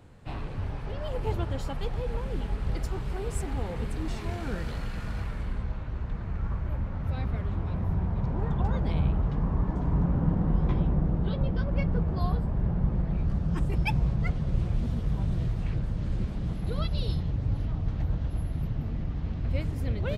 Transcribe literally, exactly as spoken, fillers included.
What do you mean who cares about their stuff? They paid money. It's replaceable. It's insured. Firefighters matter. Where are they? Don't you come get too close? Dooney! This is gonna